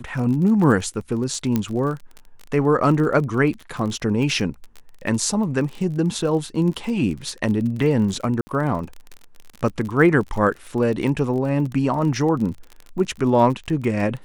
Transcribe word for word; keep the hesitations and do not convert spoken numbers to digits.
how numerous the Philistines were, they were under a great consternation, and some of them hid themselves in caves and in dens underground. But the greater part fled into the land beyond Jordan, which belonged to Gad